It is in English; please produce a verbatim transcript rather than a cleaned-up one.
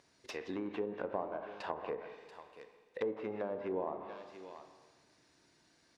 Legion of Honor, Tonkin, eighteen ninety-one.